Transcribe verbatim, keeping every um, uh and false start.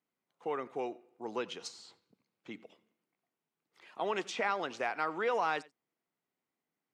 quote-unquote religious people. I want to challenge that, and I realize